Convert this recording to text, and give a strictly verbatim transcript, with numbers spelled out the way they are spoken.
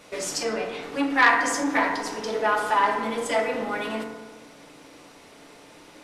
To it. We practiced and practiced. We did about five minutes every morning. And